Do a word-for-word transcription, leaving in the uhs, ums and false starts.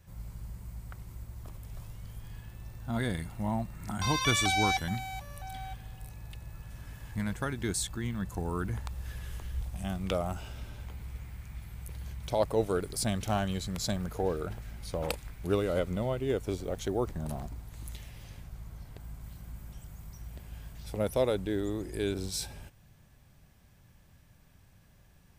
Okay, well, I hope this is working. I'm going to try to do a screen record and uh, talk over it at the same time using the same recorder. So really I have no idea if this is actually working or not. So what I thought I'd do is